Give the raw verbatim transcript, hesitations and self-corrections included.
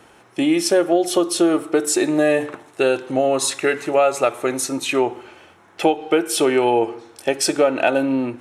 These have all sorts of bits in there that more security wise, like for instance your torque bits or your hexagon Allen